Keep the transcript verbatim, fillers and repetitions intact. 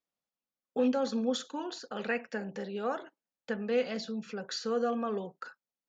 Un dels músculs, el recte anterior, també és un flexor del maluc.